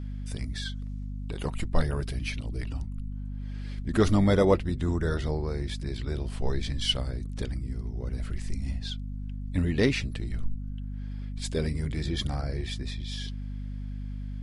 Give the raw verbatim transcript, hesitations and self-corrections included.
things that occupy our attention all day long. Because no matter what we do, there's always this little voice inside telling you what everything is in relation to you. It's telling you this is nice, this is